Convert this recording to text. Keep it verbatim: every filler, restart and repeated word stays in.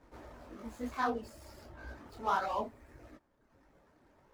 This is how we swaddle.